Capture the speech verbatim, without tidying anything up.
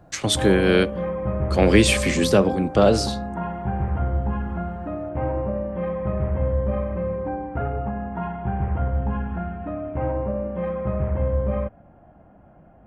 Je pense que qu'en vrai, il suffit juste d'avoir une base.